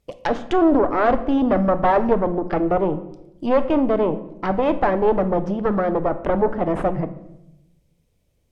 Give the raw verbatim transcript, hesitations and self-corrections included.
ಅಷ್ಟೊಂದು ಆರ್ತಿ ನಮ್ಮ ಬಾಲ್ಯವನ್ನು ಕಂಡರೆ, ಏಕೆಂದರೆ ಅದೇ ತಾನೇ ನಮ್ಮ ಜೀವಮಾನದ ಪ್ರಮುಖ ರಸಘಟ್